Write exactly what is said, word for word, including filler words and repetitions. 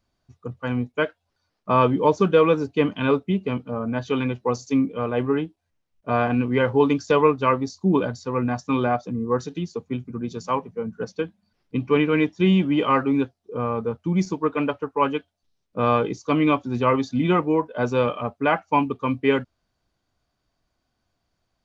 confinement effect. Uh, we also developed this Chem N L P, Chem, uh, Natural Language Processing uh, Library, uh, and we are holding several Jarvis School at several national labs and universities. So feel free to reach us out if you're interested. In twenty twenty-three, we are doing the uh, the two D superconductor project. Uh, it's coming up with the Jarvis Leaderboard as a, a platform to compare